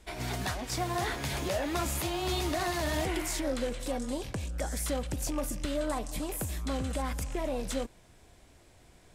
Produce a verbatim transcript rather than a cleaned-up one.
망쳐 You're my sinner Look at you, look at me 거울 속 비친 모습 be like twins 뭔가 특별해 좀